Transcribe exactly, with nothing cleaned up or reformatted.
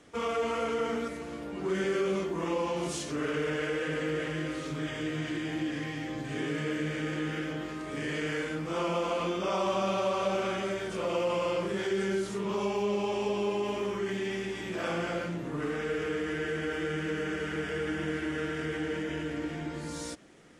Earth will grow strangely dim in the light of His glory and grace.